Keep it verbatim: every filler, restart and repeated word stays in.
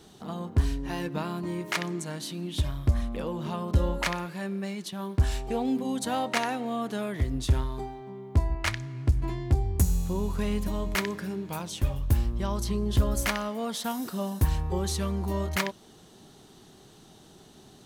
还把你放在心上，有好多话还没讲，用不着拜我的人讲。不回头不肯罢休，要亲手擦我伤口，我想过头。